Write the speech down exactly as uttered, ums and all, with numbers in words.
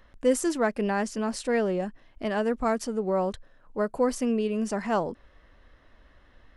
This is recognized in Australia and other parts of the world where coursing meetings are held.